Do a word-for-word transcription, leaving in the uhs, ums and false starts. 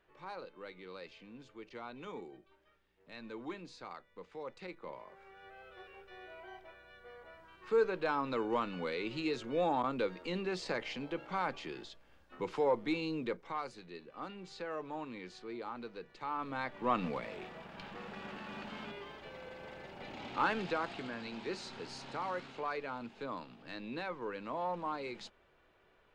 pilot regulations, which are new, and the windsock before takeoff. Further down the runway, he is warned of intersection departures before being deposited unceremoniously onto the tarmac runway. I'm documenting this historic flight on film, and never in all my experience